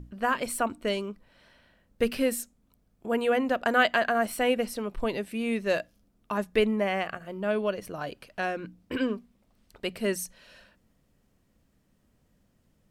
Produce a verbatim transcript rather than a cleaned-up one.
that is something, because when you end up, and I and I say this from a point of view that I've been there and I know what it's like, um, because